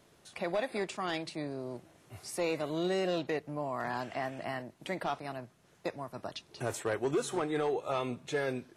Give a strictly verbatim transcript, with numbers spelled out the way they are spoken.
Okay, what if you're trying to save a little bit more and, and, and drink coffee on a bit more of a budget? That's right. Well, this one, you know, um, Jen,